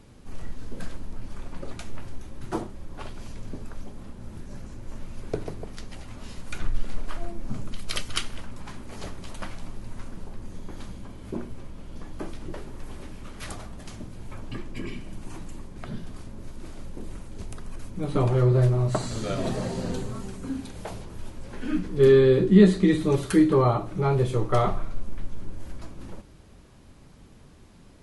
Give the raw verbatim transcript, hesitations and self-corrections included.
皆さんおはようございます。えー、イエス・キリストの救いとは何でしょうか。